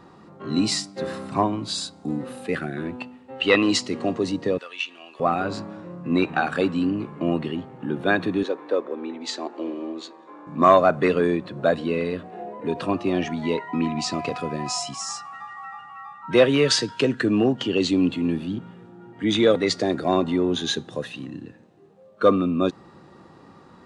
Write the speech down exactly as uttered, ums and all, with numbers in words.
Liszt Franz ou Ferenc, pianiste et compositeur d'origine hongroise, né à Reding, Hongrie, le vingt-deux octobre mille huit cent onze, mort à Bayreuth, Bavière, le trente et un juillet mille huit cent quatre-vingt-six. Derrière ces quelques mots qui résument une vie, plusieurs destins grandioses se profilent. Comme Mozart.